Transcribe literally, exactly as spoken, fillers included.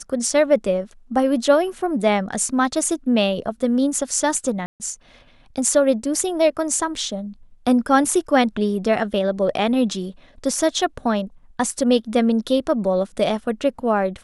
conservative by withdrawing from them as much as it may of the means of sustenance, and so reducing their consumption, and consequently their available energy, to such a point as to make them incapable of the effort required